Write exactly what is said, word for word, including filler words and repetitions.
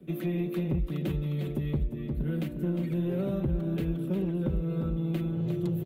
فيك كلمتي كرهت الغياب اللي خلاني